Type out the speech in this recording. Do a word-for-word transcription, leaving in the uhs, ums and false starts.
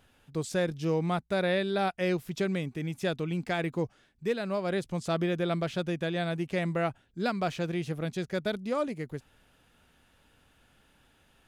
Sergio Mattarella è ufficialmente iniziato l'incarico della nuova responsabile dell'ambasciata italiana di Canberra, l'ambasciatrice Francesca Tardioli, che questa